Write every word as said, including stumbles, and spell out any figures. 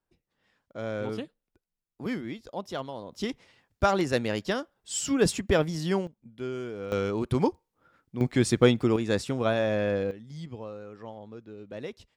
Euh, entier ? Oui, oui, oui, entièrement en entier, par les Américains, sous la supervision de euh, Otomo. Donc, euh, c'est pas une colorisation vraie, libre, euh, genre en mode euh, Balek.